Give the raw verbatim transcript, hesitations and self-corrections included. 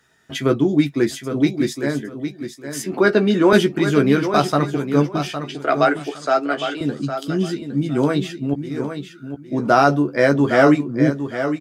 do Weekly, do Weekly Standard, cinquenta milhões de prisioneiros passaram por campos de trabalho forçado na China e quinze milhões morreram. O dado é do Harry, é do Harry